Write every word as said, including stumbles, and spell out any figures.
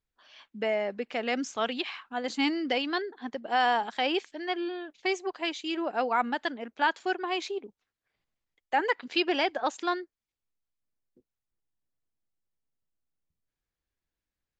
ب- بكلام صريح، علشان دايما هتبقى خايف ان الفيسبوك هيشيله او عامة البلاتفورم هيشيله. انت عندك في بلاد اصلا.